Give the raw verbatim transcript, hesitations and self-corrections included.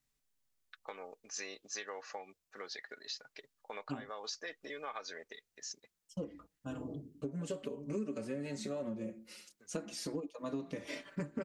この ゼロフォームプロジェクトでしたっけ、この会話をしてっていうのは初めてですね。そうか、なるほど。僕もちょっとルールが全然違うので、さっきすごい戸惑って